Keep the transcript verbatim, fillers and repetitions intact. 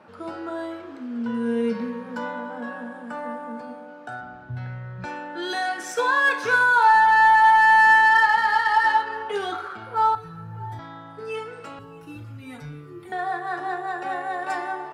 có mấy người đưa lệ xóa cho em được không những kỷ niệm đã